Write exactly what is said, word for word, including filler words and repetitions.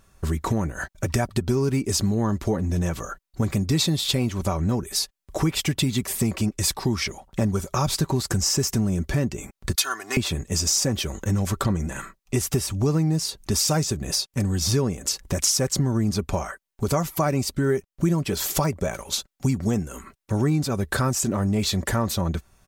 every corner, adaptability is more important than ever. When conditions change without notice, quick strategic thinking is crucial. And with obstacles consistently impending, determination is essential in overcoming them. It's this willingness, decisiveness, and resilience that sets Marines apart. With our fighting spirit, we don't just fight battles, we win them. Marines are the constant our nation counts on to